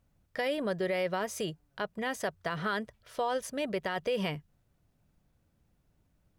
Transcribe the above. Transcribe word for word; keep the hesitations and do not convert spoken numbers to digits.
कई मदुरैवासी अपना सप्ताहांत फॉल्स में बिताते हैं।